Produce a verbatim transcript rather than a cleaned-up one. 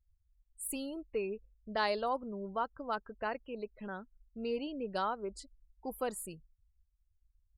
Scene ਤੇ dialog ਨੂੰ ਵੱਖ-ਵੱਖ ਕਰਕੇ ਲਿਖਣਾ ਮੇਰੀ ਨਿਗਾਹ ਵਿਚ ਕੁਫਰ ਸੀ.